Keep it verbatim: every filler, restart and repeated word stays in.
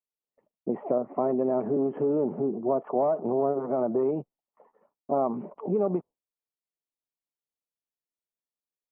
They start finding out who's who and who, what's what and where they're going to be. Um, you know,